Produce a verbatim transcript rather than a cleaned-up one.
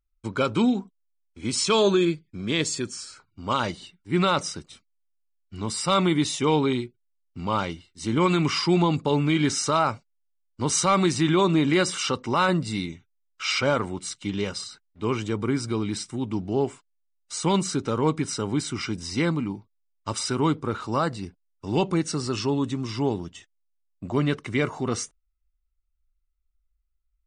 В году веселый месяц май, двенадцать. Но самый веселый май. Зеленым шумом полны леса, но самый зеленый лес в Шотландии — Шервудский лес. Дождь обрызгал листву дубов, солнце торопится высушить землю, а в сырой прохладе лопается за желудем желудь. Гонят кверху растения.